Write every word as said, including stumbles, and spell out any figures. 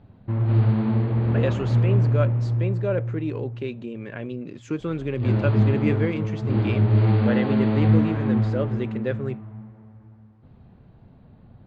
But yeah, so Spain's got Spain's got a pretty okay game. I mean, Switzerland's going to be a tough. It's going to be a very interesting game. But I mean, if they believe in themselves, they can definitely